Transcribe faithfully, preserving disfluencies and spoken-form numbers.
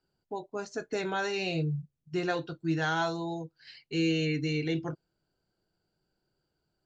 poco este tema de, del autocuidado, eh, de la importancia